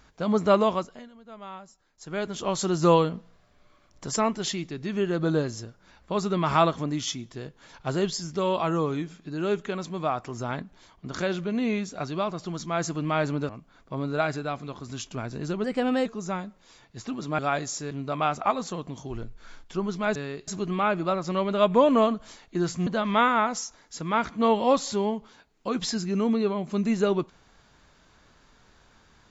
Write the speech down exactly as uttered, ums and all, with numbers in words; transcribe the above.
Da muss der Loch als einer mit der Maas, sie wird nicht außer der Zorim. Interessante Schiete, die wir Rebeleze. Was ist der Mahalach von die Schiete? Also selbst ist da ein Räuf, in der Räuf kann es mit Wattel sein, und der Cheshben ist, also überhaupt, dass du mit Meise und Meise mit der Hand, weil man der Reise darf doch es nicht Meise, ist aber der kann ein Mekel sein. Ist du mit Reise, und da maß alle Sorten Chulen. Du mit Meise, ist gut Mai, wie bald das noch mit der Rabbonon, ist es mit der Maß, sie macht noch auch so, ob es ist genommen geworden von dieselbe